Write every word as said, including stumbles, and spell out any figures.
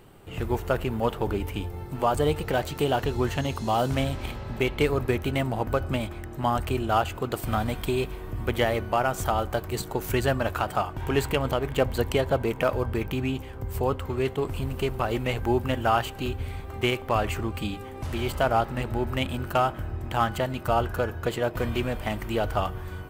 शगुफ्ता की मौत हो गई थी। वाज़ह के कराची के इलाके गुलशन इकबाल में बेटे और बेटी ने मोहब्बत में मां की लाश को दफनाने के बजाय बारह साल तक इसको फ्रीज़र में रखा था। पुलिस के मुताबिक जब ज़किया का बेटा और बेटी भी फौत हुए तो इनके भाई महबूब ने लाश की देखभाल शुरू की। गुज़िश्ता रात महबूब ने इनका ढांचा निकाल कर कचरा कंडी में फेंक दिया था।